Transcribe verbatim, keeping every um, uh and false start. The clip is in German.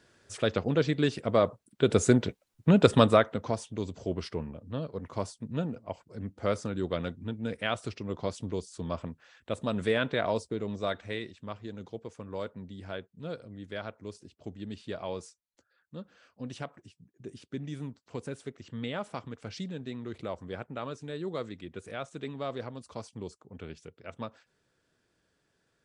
Das ist vielleicht auch unterschiedlich, aber das sind, ne, dass man sagt, eine kostenlose Probestunde, ne, und kosten, ne, auch im Personal Yoga eine, eine erste Stunde kostenlos zu machen, dass man während der Ausbildung sagt, hey, ich mache hier eine Gruppe von Leuten, die halt, ne, irgendwie, wer hat Lust, ich probiere mich hier aus. Ne? Und ich, hab, ich, ich bin diesen Prozess wirklich mehrfach mit verschiedenen Dingen durchlaufen. Wir hatten damals in der Yoga-W G, das erste Ding war, wir haben uns kostenlos unterrichtet. Erstmal